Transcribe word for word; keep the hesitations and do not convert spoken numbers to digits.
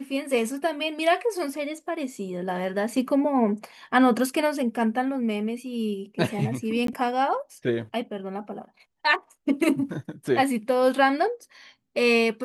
Fíjense, eso también, mira que son series parecidas, la verdad, así como a nosotros que nos encantan los memes y que sean así bien cagados. Sí, Ay, perdón la palabra. sí. Así todos randoms. eh,